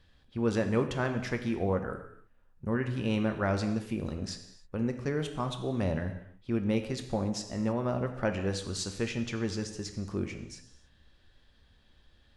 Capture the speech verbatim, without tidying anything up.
He was at no time a tricky orator, nor did he aim at rousing the feelings, but in the clearest possible manner he would make his points, and no amount of prejudice was sufficient to resist his conclusions.